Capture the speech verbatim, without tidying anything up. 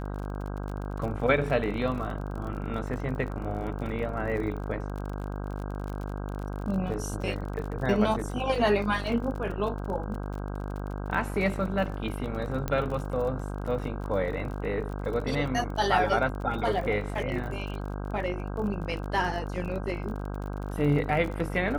con fuerza el idioma, no, no se siente como un, un idioma débil, pues. No pues, sé, pues, no sé, sí. El alemán es súper loco. Ah, sí, eso es larguísimo, esos verbos todos todos incoherentes, luego tienen palabras para lo que sea. Parecen como inventadas, yo no sé. Sí, hay, pues tienen